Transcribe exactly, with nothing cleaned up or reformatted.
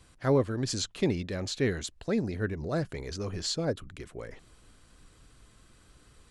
However, Missus Kinney downstairs plainly heard him laughing as though his sides would give way.